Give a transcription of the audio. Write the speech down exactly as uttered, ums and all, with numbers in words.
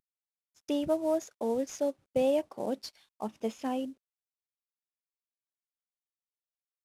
Steve was also player-coach of the side.